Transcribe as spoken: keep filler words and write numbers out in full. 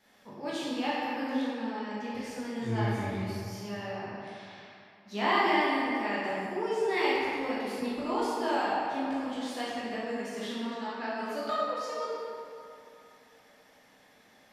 Очень ярко выражена деперсонализация. То Мгм. есть, э, я реально такая: "Да хуй знает, кто я". То есть не просто кем ты хочешь стать, когда вырастешь, и можно оказываться, только всего